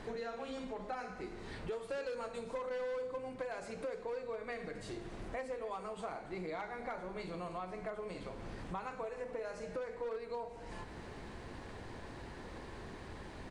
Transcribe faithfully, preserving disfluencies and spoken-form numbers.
Seguridad muy importante. Yo a ustedes les mandé un correo hoy con un pedacito de código de membership. Ese lo van a usar. Dije, hagan caso omiso. No, no hacen caso omiso. Van a coger ese pedacito de código